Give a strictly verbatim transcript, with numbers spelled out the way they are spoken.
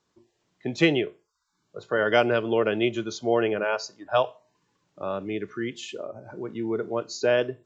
continue. Let's pray. Our God in heaven, Lord, I need you this morning and ask that you'd help uh, me to preach uh, what you would have once said